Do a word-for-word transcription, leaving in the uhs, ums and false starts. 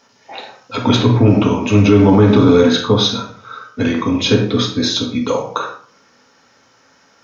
A questo punto giunge il momento della riscossa per il concetto stesso di Doc.